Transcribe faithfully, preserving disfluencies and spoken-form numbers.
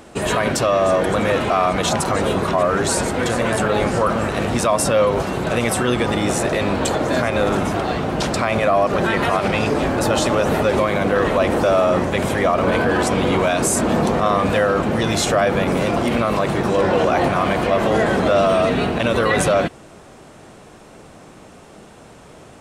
Trying to limit uh, emissions coming from cars, which I think is really important. And he's also, I think it's really good that he's in kind of tying it all up with the economy, especially with the going under like the big three automakers in the U S. Um, they're really striving, and even on like a global economic level, the I know there was a